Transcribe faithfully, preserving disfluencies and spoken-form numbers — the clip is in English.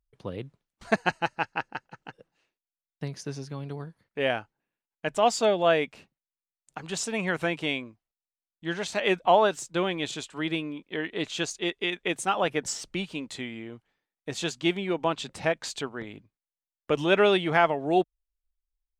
played thinks this is going to work. Yeah. It's also like, I'm just sitting here thinking, you're just, it, all it's doing is just reading. It's just, it, it. It's not like it's speaking to you. It's just giving you a bunch of text to read. But literally you have a rule